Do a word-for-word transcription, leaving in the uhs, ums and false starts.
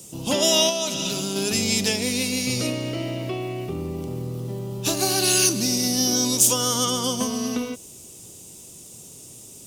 holiday that I'm in from.